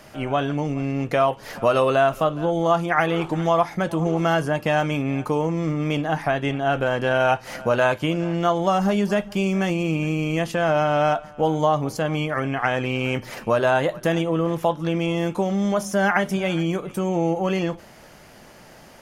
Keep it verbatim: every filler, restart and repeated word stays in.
والمنكر ولولا فضل الله عليكم ورحمته ما زكى منكم من أحد أبدا ولكن الله يزكي من يشاء والله سميع عليم ولا يأتل أولو الفضل منكم والساعة أن يؤتوا أولي